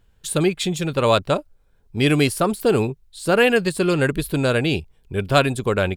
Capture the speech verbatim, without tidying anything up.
సమీక్షించిన తర్వాత, మీరు మీ సంస్థను సరైన దిశలో నడిపిస్తున్నారని నిర్ధారించుకోడానికి.